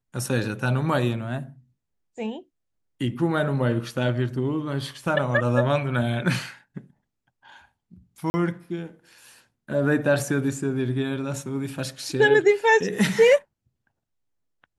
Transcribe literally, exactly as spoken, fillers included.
Ou seja, está no meio, não é? Sim. E como é no meio que está a vir tudo, acho que está na hora de abandonar. Porque a deitar cedo e cedo erguer dá saúde e faz crescer. Saúde e faz crescer.